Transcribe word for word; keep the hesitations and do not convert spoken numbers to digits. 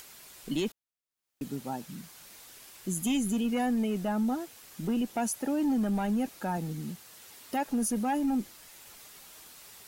лет пребывания. Здесь деревянные дома были построены на манер каменных, так называемым